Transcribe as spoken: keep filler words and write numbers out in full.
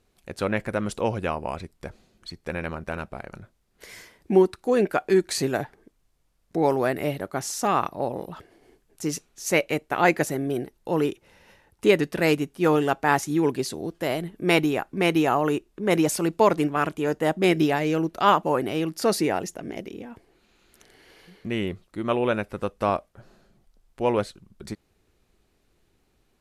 Et se on ehkä tämmöistä ohjaavaa sitten, sitten enemmän tänä päivänä. Mutta kuinka yksilö puolueen ehdokas saa olla? Siis se, että aikaisemmin oli tietyt reitit, joilla pääsi julkisuuteen. Media, media oli, mediassa oli portinvartijoita ja media ei ollut avoin, ei ollut sosiaalista mediaa. Niin, kyllä mä luulen, että tota, puolue